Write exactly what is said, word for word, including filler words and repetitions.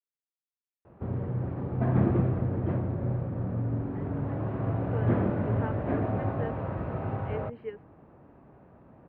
Esses dias